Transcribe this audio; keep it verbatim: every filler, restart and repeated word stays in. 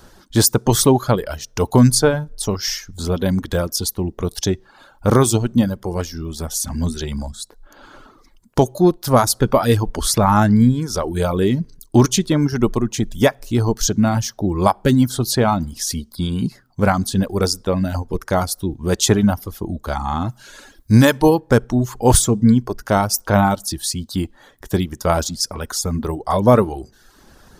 že jste poslouchali až do konce, což vzhledem k délce Stolu pro tři rozhodně nepovažuji za samozřejmost. Pokud vás Pepa a jeho poslání zaujali, určitě můžu doporučit jak jeho přednášku Lapeni v sociálních sítích v rámci neurazitelného podcastu Večery na F F U K, nebo Pepův osobní podcast Kanárci v síti, který vytváří s Alexandrou Alvarovou.